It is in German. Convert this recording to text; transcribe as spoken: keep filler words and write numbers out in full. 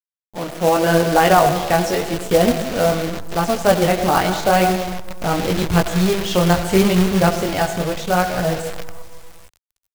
und vorne leider auch nicht ganz so effizient. Ähm, lass uns da direkt mal einsteigen ähm, in die Partie. Schon nach zehn Minuten gab es den ersten Rückschlag, als